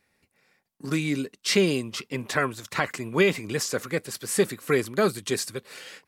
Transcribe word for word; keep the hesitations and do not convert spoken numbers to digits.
real change in terms of tackling waiting lists. I forget the specific phrasing, but that was the gist of it.